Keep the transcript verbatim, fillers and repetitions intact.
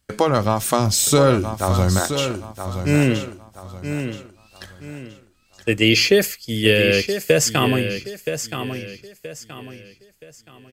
pas leur enfant seul leur dans, enfant un seul dans un mmh. match. Dans un mmh. match. Mmh. C'est des chiffres qui, euh, qui fessent quand même. Qui fessent quand même.